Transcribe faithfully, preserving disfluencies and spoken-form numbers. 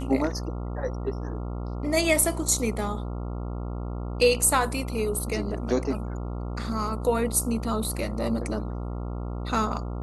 Women's special? नहीं, ऐसा कुछ नहीं था। एक साथ ही थे उसके अच्छा अंदर, अच्छा, जो थे। मतलब हाँ, कोर्ड्स नहीं था उसके अंदर, मतलब। हाँ।